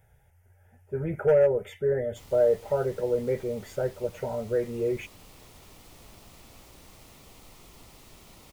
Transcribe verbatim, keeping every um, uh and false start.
The recoil experienced by a particle emitting cyclotron radiation